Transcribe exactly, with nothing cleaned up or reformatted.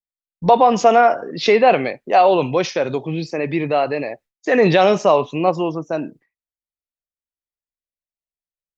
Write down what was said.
Baban sana şey der mi? Ya oğlum boş ver, dokuzuncu sene bir daha dene. Senin canın sağ olsun. Nasıl olsa sen